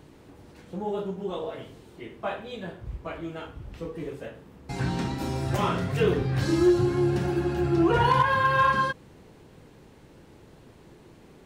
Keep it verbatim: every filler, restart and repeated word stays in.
Semua orang tumpu kat awak ni. Okey, part ni lah part you nak showcase yourself. One, two.